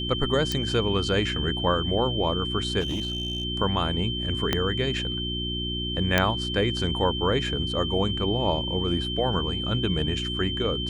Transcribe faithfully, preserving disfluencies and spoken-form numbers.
But progressing civilization required more water for cities, for mining, and for irrigation. And now states and corporations are going to law over these formerly undiminished free goods.